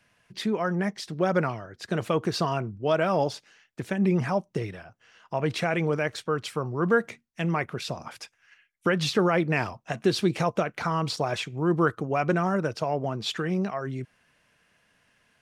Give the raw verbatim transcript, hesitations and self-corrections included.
to our next webinar. It's going to focus on what else? Defending health data. I'll be chatting with experts from Rubrik and Microsoft. Register right now at thisweekhealth dot com slash Rubrik webinar. That's all one string. Are you